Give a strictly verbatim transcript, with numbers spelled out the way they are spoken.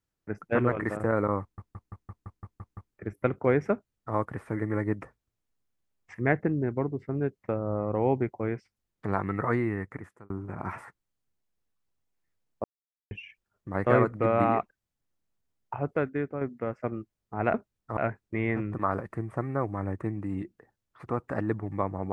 كريستال جبنا ولا؟ كريستال، اه. كريستال كويسة. اه، كريستال جميلة جدا. سمعت ان برضو سمنة آه، روابي كويسة. لا، من رأيي كريستال أحسن. ماشي. بعد كده بقى طيب تجيب آه، دقيق. احط قد ايه طيب آه، سمنة؟ معلقة؟ اه، معلقة حط اتنين؟ معلقتين سمنة ومعلقتين دقيق، وتقعد تقلبهم بقى مع بعض.